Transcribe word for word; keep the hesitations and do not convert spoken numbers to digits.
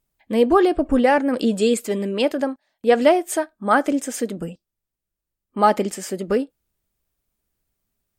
Наиболее популярным и действенным методом является матрица судьбы. Матрица судьбы